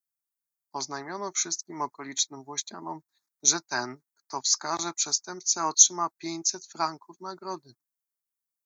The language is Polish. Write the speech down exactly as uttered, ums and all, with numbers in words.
Oznajmiono wszystkim okolicznym włościanom, że ten, kto wskaże przestępcę, otrzyma pięćset franków nagrody.